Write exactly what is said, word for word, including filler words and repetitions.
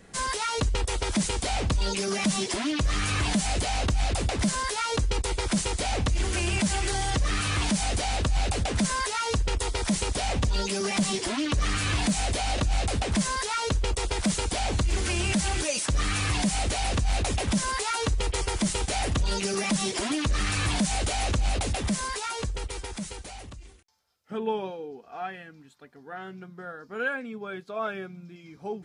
Hello, I am just like a random bear, but anyways, I am the host